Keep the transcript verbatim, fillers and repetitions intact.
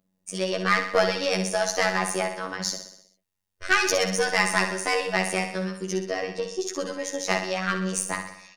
وسیله مرگ بالای امضاش در وصیت‌نامه‌شه. پنج امضا در سرتاسر این وصیت‌نامه وجود داره که هیچ کدومشون شبیه هم نیستن.